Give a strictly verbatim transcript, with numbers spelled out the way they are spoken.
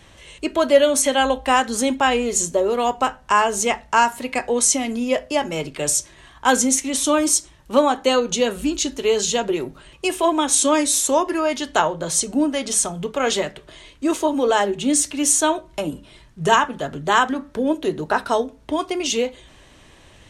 e poderão ser alocados em países da Europa, Ásia, África, Oceania e Américas. As inscrições vão até o dia vinte e três de abril. Informações sobre o edital da segunda edição do projeto e o formulário de inscrição em w w w ponto educacau ponto m g